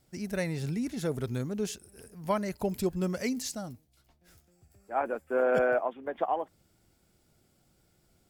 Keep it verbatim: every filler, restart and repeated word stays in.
Iedereen is lyrisch over dat nummer, dus wanneer komt hij op nummer één te staan? Ja, dat, uh, als we met z'n allen